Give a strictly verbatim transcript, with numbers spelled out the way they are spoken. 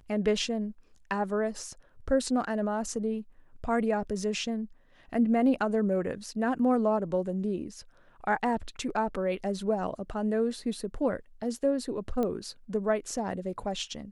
ambition, avarice, personal animosity, party opposition, and many other motives not more laudable than these, are apt to operate as well upon those who support as those who oppose the right side of a question.